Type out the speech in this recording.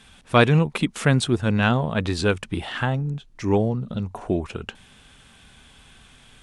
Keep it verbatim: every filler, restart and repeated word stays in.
If I do not keep friends with her now, I deserve to be hanged, drawn, and quartered.